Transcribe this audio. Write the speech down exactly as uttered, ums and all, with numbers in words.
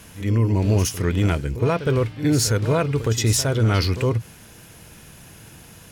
din urmă monstrul din adâncul apelor, însă doar după ce îi sare în ajutor